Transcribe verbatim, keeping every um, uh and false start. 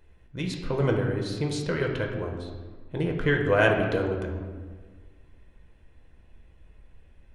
These preliminaries seem stereotyped ones, and he appeared glad to be done with them.